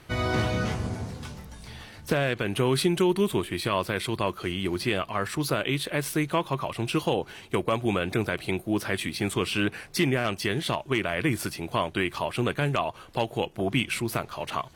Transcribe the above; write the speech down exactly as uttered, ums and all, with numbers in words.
在本周，新州多所学校在收到可疑邮件而疏散 H S C 高考考生之后，有关部门正在评估采取新措施，尽量减少未来类似情况对考生的干扰，包括不必疏散考场。